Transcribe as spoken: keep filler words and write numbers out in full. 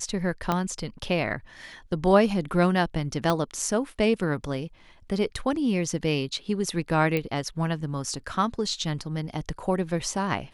to her constant care, the boy had grown up and developed so favorably that at twenty years of age he was regarded as one of the most accomplished gentlemen at the court of Versailles.